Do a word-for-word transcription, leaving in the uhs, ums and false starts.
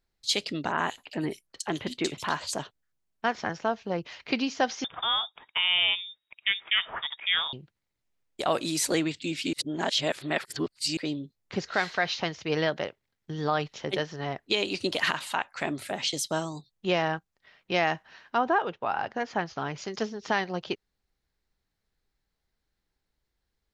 chicken back and it and do it with pasta. That sounds lovely. Could you substitute? Oh, easily. We've, we've used that shit from everything cream. Because creme fraiche tends to be a little bit lighter, doesn't it? Yeah, you can get half fat creme fraiche as well. Yeah, yeah. Oh, that would work. That sounds nice. It doesn't sound like it.